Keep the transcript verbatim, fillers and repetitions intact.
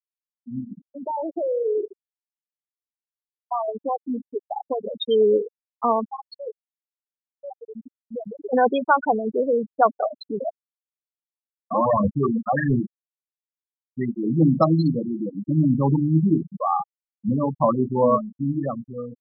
应该会呃说地址的，或者是呃方式，远一点的地方可能就是叫不去的。哦，就还是这个用当地的这个公共交通工具是吧？没有考虑说第一辆车